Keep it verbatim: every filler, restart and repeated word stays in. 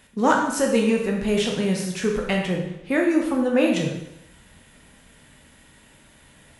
Lawton, said the youth impatiently as the trooper entered. Hear you from the Major.